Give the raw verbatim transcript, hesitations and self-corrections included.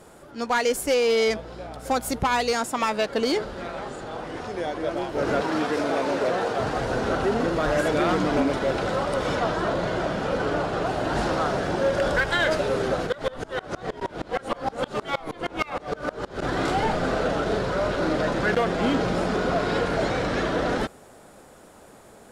Nous allons laisser Fonti parler ensemble avec lui.